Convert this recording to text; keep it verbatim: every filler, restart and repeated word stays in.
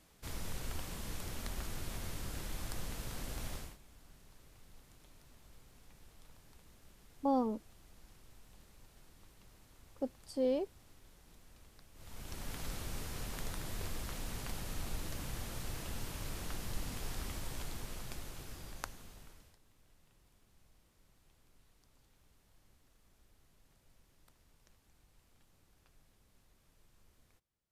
뭐, 그치?